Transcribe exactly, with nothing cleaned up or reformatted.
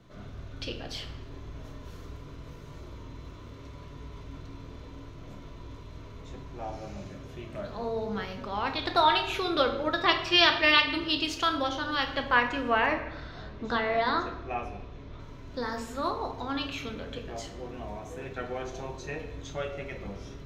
ঠিক আছে। ও মাই গড, এটা তো অনেক সুন্দর। পুরোটা থাকছে আপনার একদম হিট স্টোন বসানো একটা পার্টি ওয়্যার গাড়া প্লাজো, অনেক সুন্দর। ঠিক আছে, এটা বয়সটা হচ্ছে ছয় থেকে দশ।